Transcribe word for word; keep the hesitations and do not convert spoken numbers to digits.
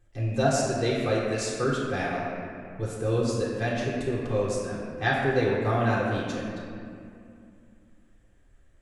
And thus did they fight this first battle with those that ventured to oppose them, after they were gone out of Egypt.